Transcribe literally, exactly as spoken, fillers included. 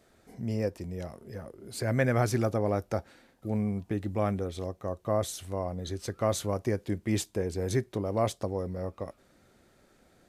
mietin. Ja, ja sehän menee vähän sillä tavalla, että kun Peaky Blinders alkaa kasvaa, niin sitten se kasvaa tiettyyn pisteeseen ja sitten tulee vastavoima, joka